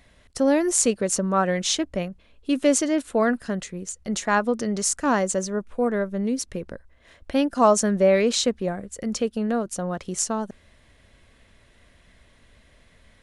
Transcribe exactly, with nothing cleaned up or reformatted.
To learn the secrets of modern shipping, he visited foreign countries and traveled in disguise as a reporter of a newspaper, paying calls on various shipyards and taking notes on what he saw there.